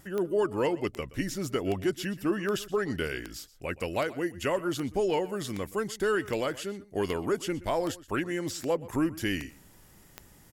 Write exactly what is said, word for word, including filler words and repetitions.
your wardrobe with the pieces that will get you through your spring days, like the lightweight joggers and pullovers in the French Terry collection or the rich and polished premium Slub Crew tee.